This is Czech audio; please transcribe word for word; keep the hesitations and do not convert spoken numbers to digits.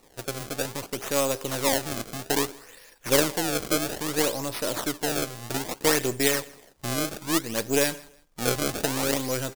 je to tento ten speciál jako nezáleží výkon. Vzhledem k tomu, myslím, že ono se asi po blízké době nic dít nebude, možná se měli možná